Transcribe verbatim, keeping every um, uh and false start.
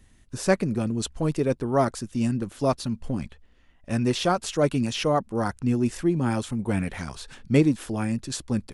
The second gun was pointed at the rocks at the end of Flotsam Point, and the shot striking a sharp rock nearly three miles from Granite House made it fly into splinters.